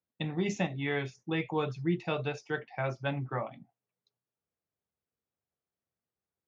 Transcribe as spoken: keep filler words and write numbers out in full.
In recent years, Lakewood's retail district has been growing.